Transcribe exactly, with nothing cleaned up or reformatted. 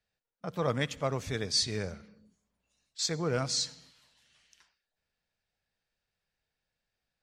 naturalmente para oferecer segurança,